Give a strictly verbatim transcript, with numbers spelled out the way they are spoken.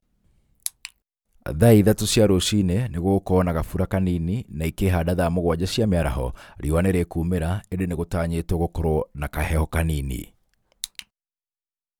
Thaa ithatũ cia rũcinĩ nĩ gũgũkorwo na gabura kanini na ikĩhanda thaa mũgwanja cia mĩaraho. Riũa nĩ rĩkumĩra, ĩndĩ nĩ gũtanyĩtwo gũkorwo na kaheho kanini.